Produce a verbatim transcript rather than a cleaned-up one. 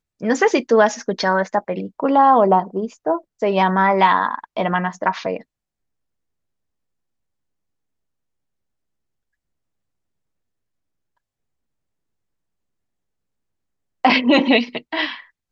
No sé si tú has escuchado esta película o la has visto. Se llama La Hermanastra Fea.